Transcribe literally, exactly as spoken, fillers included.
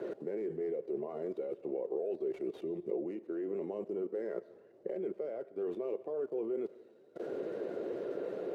Many had made up their minds as to what roles they should assume a week or even a month in advance, and in fact, there was not a particle of innocence